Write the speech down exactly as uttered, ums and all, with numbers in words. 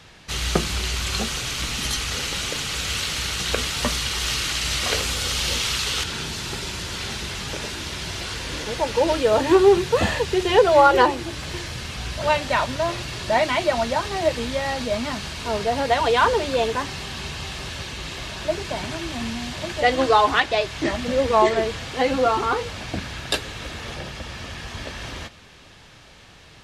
Không còn củ hủ dừa nữa. Chút xíu tôi quên rồi. Quan trọng đó. Để nãy giờ ngoài gió nó bị vàng ha. Ừ, để thôi để ngoài gió nó bị vàng ta. Lấy cái cạn đó mình lên Google hả chị? Lên Google đi. Lên Google hả?